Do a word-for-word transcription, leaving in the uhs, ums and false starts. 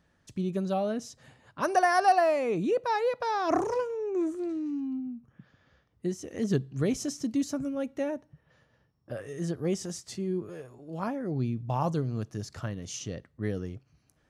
Speedy Gonzalez. Andale, andale! Yeepa, yeepa! Is, is it racist to do something like that? Uh, is it racist to... Uh, why are we bothering with this kind of shit, really?